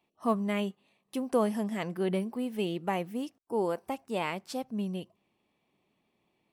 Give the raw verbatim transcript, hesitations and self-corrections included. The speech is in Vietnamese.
Hôm nay, chúng tôi hân hạnh gửi đến quý vị bài viết của tác giả Jeff Minnick.